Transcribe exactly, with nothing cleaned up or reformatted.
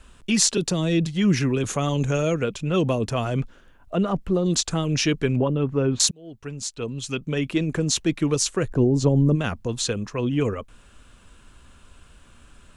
Eastertide usually found her at Nobile time, an upland township in one of those small princedoms that make inconspicuous freckles on the map of Central Europe.